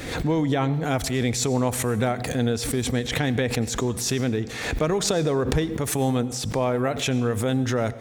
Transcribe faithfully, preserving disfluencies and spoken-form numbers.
Will Young, after getting sawn off for a duck in his first match, came back and scored seventy. But also the repeat performance by Rachin Ravindra